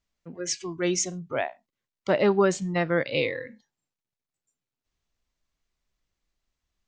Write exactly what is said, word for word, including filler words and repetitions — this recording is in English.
was for Raisin Bread, but it was never aired.